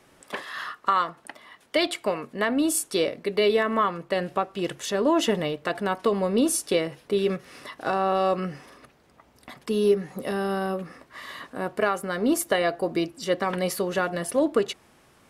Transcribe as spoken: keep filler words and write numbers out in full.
A teďkom na místě, kde já mám ten papír přeložený, tak na tom místě ty, uh, ty uh, prázdná místa, jakoby, že tam nejsou žádné sloupečky,